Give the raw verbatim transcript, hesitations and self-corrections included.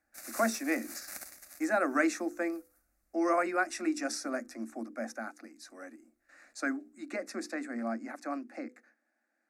The question is, is that a racial thing, or are you actually just selecting for the best athletes already? So you get to a stage where you're like, you have to unpick